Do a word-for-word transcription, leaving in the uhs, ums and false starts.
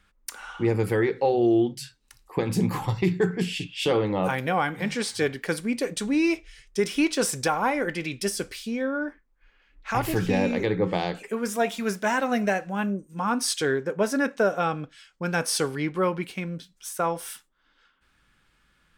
We have a very old Quentin Quire showing up. I know. I'm interested because we do, do we did he just die or did he disappear? How I did forget. He, I got to go back. It was like he was battling that one monster. That wasn't it. The um when that Cerebro became self.